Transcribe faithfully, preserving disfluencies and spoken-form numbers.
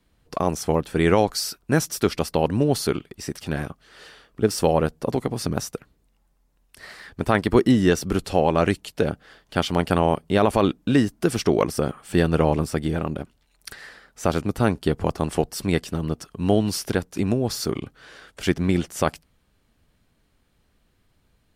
ansvaret för Iraks näst största stad Mosul i sitt knä blev svaret att åka på semester. Med tanke på I S brutala rykte kanske man kan ha i alla fall lite förståelse för generalens agerande. Särskilt med tanke på att han fått smeknamnet Monstret i Mosul för sitt milt sagt